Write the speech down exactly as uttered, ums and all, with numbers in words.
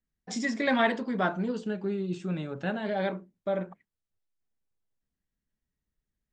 अच्छी चीज के लिए मारे तो कोई बात नहीं, उसमें कोई इश्यू नहीं होता है ना, अगर पर